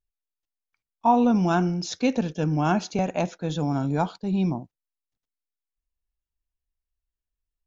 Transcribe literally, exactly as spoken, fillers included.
Alle moannen skitteret de moarnsstjer efkes oan in ljochte himel.